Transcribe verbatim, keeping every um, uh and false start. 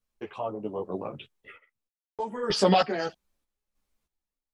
cognitive overload. Over, so I'm not going to have